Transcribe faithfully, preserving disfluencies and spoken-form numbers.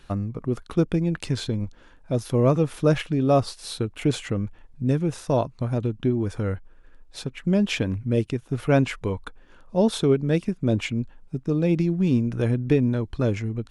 but with clipping and kissing. As for other fleshly lusts, Sir Tristram never thought nor had to do with her. Such mention maketh the French book. Also it maketh mention that the lady weened there had been no pleasure, but